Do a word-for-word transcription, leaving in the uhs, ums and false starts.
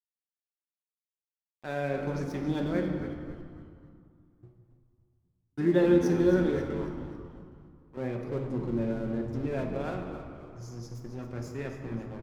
Euh, quand vous étiez venu à Noël. J'ai vu la Noël de Noël exactement. Ouais, entre autres, donc on a, on a dîné là-bas, ça, ça s'est bien passé, après on a